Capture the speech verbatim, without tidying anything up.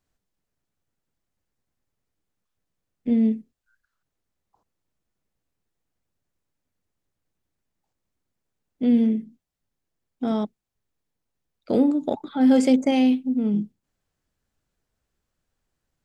Ừ. Ừ. Ờ, cũng cũng hơi hơi xe xe. Ừ.